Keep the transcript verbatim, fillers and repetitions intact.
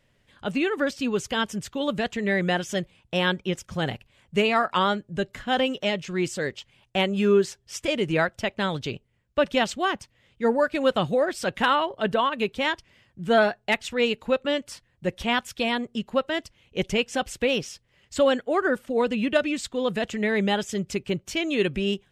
of the University of Wisconsin School of Veterinary Medicine and its clinic. They are on the cutting-edge research and use state-of-the-art technology. But guess what? You're working with a horse, a cow, a dog, a cat. The x-ray equipment, the CAT scan equipment, it takes up space. So in order for the U W School of Veterinary Medicine to continue to be